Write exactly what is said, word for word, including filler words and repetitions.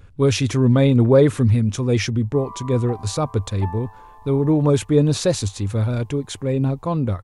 Were she to remain away from him till they should be brought together at the supper table, there would almost be a necessity for her to explain her conduct.